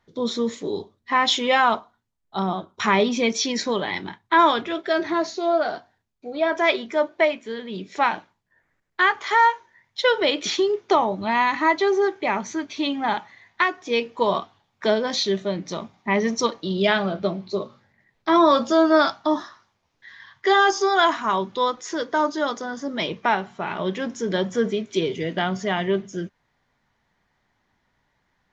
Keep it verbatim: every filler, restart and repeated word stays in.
不舒服，他需要呃排一些气出来嘛。啊，我就跟他说了，不要在一个被子里放。啊，他就没听懂啊，他就是表示听了啊，结果隔个十分钟还是做一样的动作。啊，我真的哦。跟他说了好多次，到最后真的是没办法，我就只能自己解决当下，就只